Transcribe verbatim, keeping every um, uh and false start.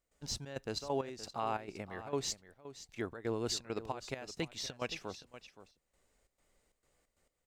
Smith. As always, I am your host. If you're a regular listener to the podcast, thank you so much for